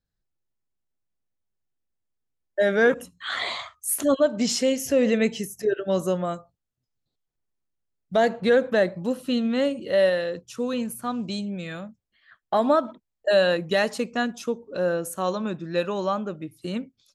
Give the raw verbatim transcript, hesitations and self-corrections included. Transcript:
Evet. Sana bir şey söylemek istiyorum o zaman. Bak Gökberk, bu filmi e, çoğu insan bilmiyor. Ama e, gerçekten çok e, sağlam ödülleri olan da bir film.